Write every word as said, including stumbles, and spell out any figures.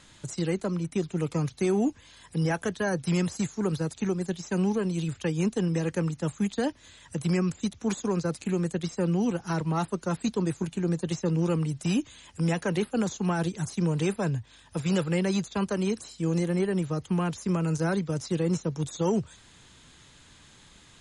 Tsiray tamin'ny telo tolakandro teo niakatra dimy amby sivifolo amby zato kilometatra isan'ora ny rivotra entiny miaraka amin'ny tafohitra, dimy amby fitopolo sy roanjato kilometatra isan'ora ary mahafaka fito amby folo kilometatra isan'ora amin'ny dy miakandrefana somary atsimo andrefana. Vinavinaina hiditra an-tanety eo anelanelany Vatomandry sy Mananjary Batsiray ny sabotsy zao.